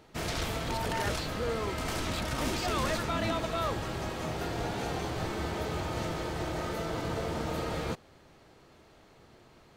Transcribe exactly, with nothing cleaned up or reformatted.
That's true. Let's go, everybody on the boat!